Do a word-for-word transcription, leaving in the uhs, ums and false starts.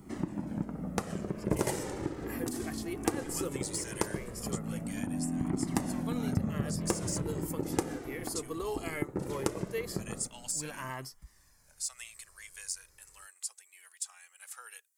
to actually add some areas to our play. So we're going to need to add a little function here. So below our void update, we'll add something you can revisit and learn something new every time. And I've heard it